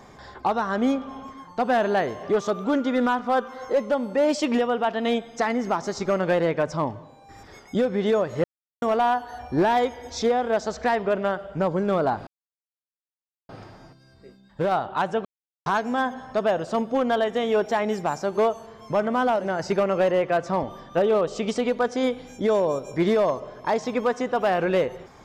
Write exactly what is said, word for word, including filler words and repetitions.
अब हामी तपाईहरुलाई यो सद्गुण टिभी मार्फत एकदम बेसिक लेभलबाट नै चाइनिज भाषा सिकाउन गइरहेका छौं। यो भिडियो हेर्नु होला, लाइक, शेयर र सब्स्क्राइब गर्न नभुल्नु होला। र आजको भागमा तपाईहरु सम्पूर्णलाई चाहिँ यो चाइनिज भाषाको वर्णमालाहरु सिकाउन गइरहेका छौं। र यो सिकिसकेपछि यो भिडियो आइसकेपछि तपाईहरुले